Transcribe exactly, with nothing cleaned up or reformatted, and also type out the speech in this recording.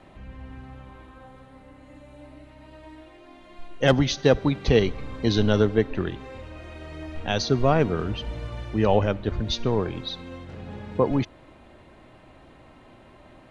Every step we take is another victory. As survivors, we all have different stories, but we